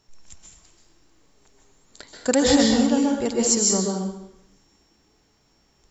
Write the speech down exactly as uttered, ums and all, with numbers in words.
крыша мира первый сезон